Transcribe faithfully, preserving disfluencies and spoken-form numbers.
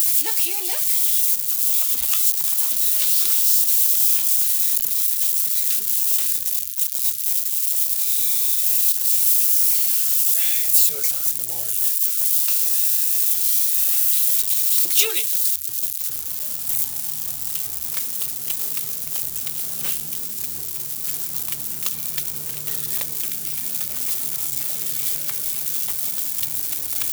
Look, here, look. It's two o'clock in the morning. Julie!